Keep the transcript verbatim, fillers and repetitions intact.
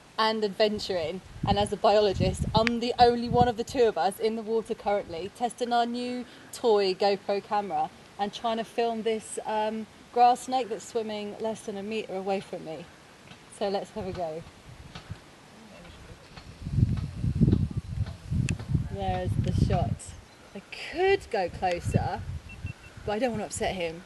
and adventuring, and as a biologist I'm the only one of the two of us in the water currently testing our new toy GoPro camera and trying to film this um, grass snake that's swimming less than a metre away from me. So let's have a go. There's the shot. I could go closer, but I don't want to upset him.